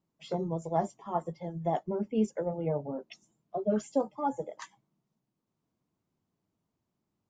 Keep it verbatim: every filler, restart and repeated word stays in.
was less positive than Murphy's earlier works, although still positive.